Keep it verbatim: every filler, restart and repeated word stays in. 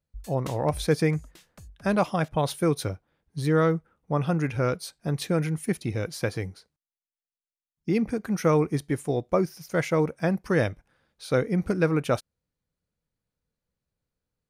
on or off setting, and a high-pass filter, zero, one hundred hertz and two hundred fifty hertz settings. The input control is before both the threshold and preamp, so input level adjustment